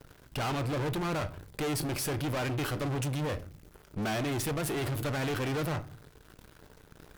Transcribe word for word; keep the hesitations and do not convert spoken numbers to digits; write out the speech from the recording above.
کیا مطلب ہے تمہارا کہ اس مکسر کی وارنٹی ختم ہو چکی ہے؟ میں نے اسے بس ایک ہفتہ پہلے خریدا تھا.